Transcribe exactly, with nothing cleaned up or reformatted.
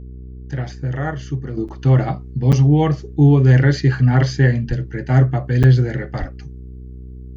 Tras cerrar su productora, Bosworth hubo de resignarse a interpretar papeles de reparto.